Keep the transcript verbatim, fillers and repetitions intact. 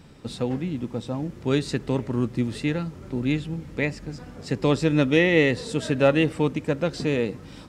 Saúde, educação, depois setor produtivo sira, turismo, pesca. Setor sira na B, sociedade fotica que